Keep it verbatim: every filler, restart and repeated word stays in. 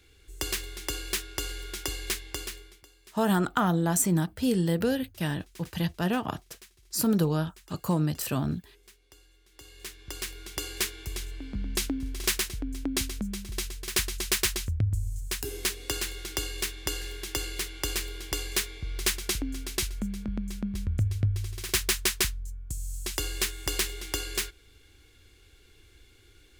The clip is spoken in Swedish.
har han alla sina pillerburkar och preparat som då har kommit från